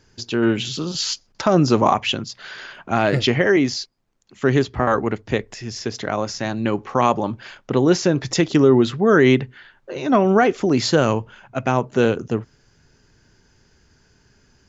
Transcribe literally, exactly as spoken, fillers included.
there's tons of options. Uh, Jaehaerys, for his part, would have picked his sister Alysanne, no problem. But Alyssa in particular was worried, you know, rightfully so, about the the